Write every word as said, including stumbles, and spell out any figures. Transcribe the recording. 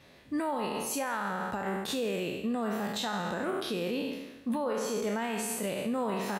Noi siamo parrucchieri, noi facciamo parrucchieri, voi siete maestre, noi facciamo